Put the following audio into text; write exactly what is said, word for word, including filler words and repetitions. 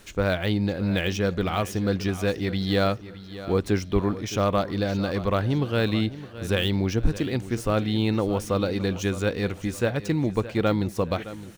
تشبه عين النعجة بالعاصمة الجزائرية. وتجدر الإشارة إلى أن إبراهيم غالي زعيم جبهة الانفصاليين وصل إلى الجزائر في ساعة مبكرة من صباح